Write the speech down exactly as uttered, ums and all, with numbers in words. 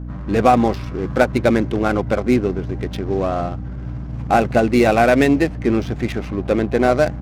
levamos eh, prácticamente un ano perdido desde que chegou a, a alcaldía Lara Méndez, que non se fixo absolutamente nada,